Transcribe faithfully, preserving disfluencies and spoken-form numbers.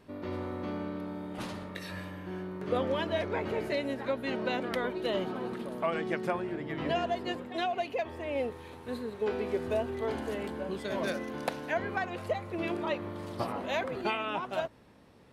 But one day they kept saying it's gonna be the best birthday. Oh, they kept telling you to give you? No, they just no, they kept saying this is gonna be your best birthday. Who said that? Everybody was texting me. I'm like, every year.